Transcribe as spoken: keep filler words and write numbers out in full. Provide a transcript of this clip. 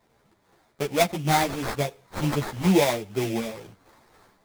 It recognizes that Jesus, you are the way.